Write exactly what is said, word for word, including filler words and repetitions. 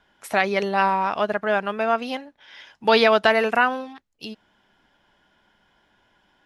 extra y en la otra prueba no me va bien, voy a botar el round y